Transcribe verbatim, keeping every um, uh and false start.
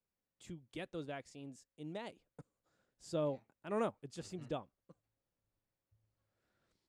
to get those vaccines in May. So, I don't know. It just seems dumb.